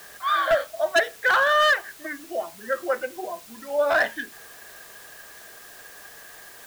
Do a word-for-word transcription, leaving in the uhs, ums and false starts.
โอ้ my god มึงห่วงมึงก็ควรเป็นห่วงกูด้วย